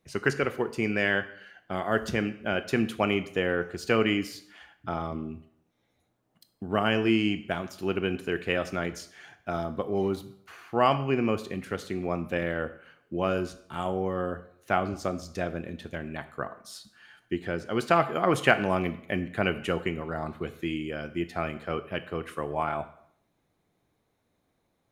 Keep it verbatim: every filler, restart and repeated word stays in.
So Chris got a fourteen there. Uh, our Tim uh, Tim twentied their Custodes. Um, Riley bounced a little bit into their Chaos Knights. Uh, but what was probably the most interesting one there was our Thousand Sons Devon into their Necrons. Because I was talking, I was chatting along and, and kind of joking around with the uh, the Italian co- head coach for a while.